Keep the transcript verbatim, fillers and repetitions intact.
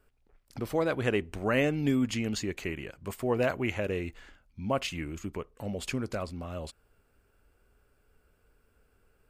Before that, we had a brand new G M C Acadia. Before that, we had a much used, we put almost two hundred thousand miles